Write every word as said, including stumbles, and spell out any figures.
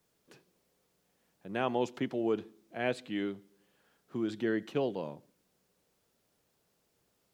And now most people would ask you, who is Gary Kildall?